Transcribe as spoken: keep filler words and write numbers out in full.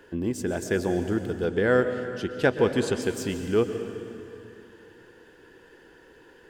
C'est la saison deux de The Bear. J'ai capoté sur cette série-là.